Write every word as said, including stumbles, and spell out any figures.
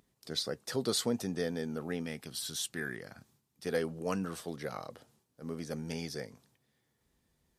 just like Tilda Swinton did in the remake of Suspiria. Did a wonderful job. That movie's amazing.